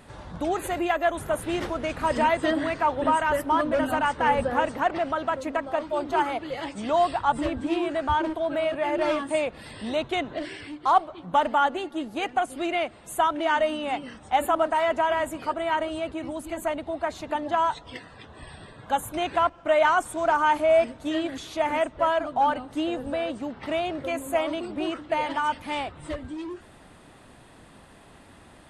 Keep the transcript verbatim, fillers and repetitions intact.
दूर से भी अगर उस तस्वीर को देखा जाए तो धुएं का गुबार आसमान में नजर आता है। घर घर में मलबा छिटक कर पहुंचा है। लोग अभी भी इन इमारतों में रह रहे थे, लेकिन अब बर्बादी की ये तस्वीरें सामने आ रही हैं। ऐसा बताया जा रहा है, ऐसी खबरें आ रही हैं कि रूस के सैनिकों का शिकंजा कसने का प्रयास हो रहा है कीव शहर पर, और कीव में यूक्रेन के सैनिक भी तैनात हैं।